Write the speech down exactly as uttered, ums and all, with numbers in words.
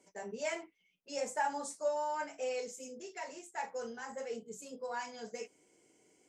también. Y estamos con el sindicalista con más de veinticinco años de